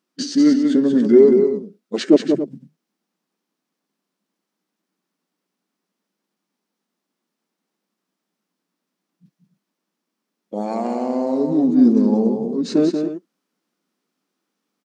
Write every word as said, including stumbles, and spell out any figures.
Se, se eu não me engano, acho que eu fiz. Ah, não vi não. Não sei.